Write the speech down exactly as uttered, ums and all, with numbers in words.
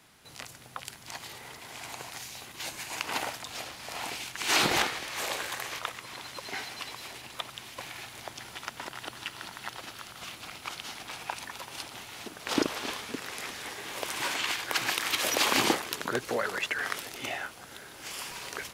Good boy, Rooster. Yeah.